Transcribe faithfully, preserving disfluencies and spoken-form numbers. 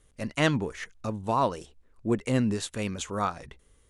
An ambush, a volley, would end this famous ride.